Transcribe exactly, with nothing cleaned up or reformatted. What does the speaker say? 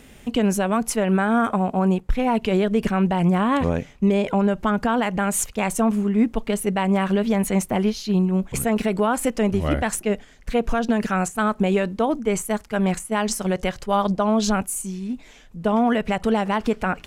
que nous avons actuellement, on, on est prêt à accueillir des grandes bannières, ouais. mais on n'a pas encore la densification voulue pour que ces bannières-là viennent s'installer chez nous. Ouais. Saint-Grégoire, c'est un défi ouais. parce que très proche d'un grand centre, mais il y a d'autres dessertes commerciales sur le territoire, dont Gentilly, dont le plateau Laval qui est en,